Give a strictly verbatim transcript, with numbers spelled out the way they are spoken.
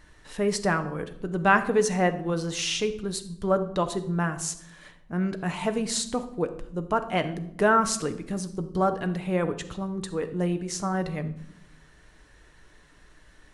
face downward, but the back of his head was a shapeless, blood-dotted mass, and a heavy stockwhip, the butt end ghastly because of the blood and hair which clung to it, lay beside him.